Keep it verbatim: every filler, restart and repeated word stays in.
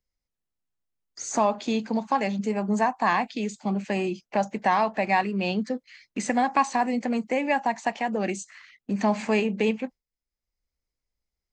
Só que, como eu falei, a gente teve alguns ataques quando foi para o hospital pegar alimento. E semana passada a gente também teve ataques saqueadores. Então foi bem